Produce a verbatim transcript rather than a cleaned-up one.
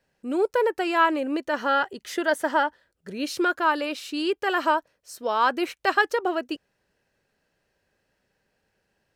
नूतनतया निर्मितः इक्षुरसः ग्रीष्मकाले शीतलः स्वादिष्टः च भवति।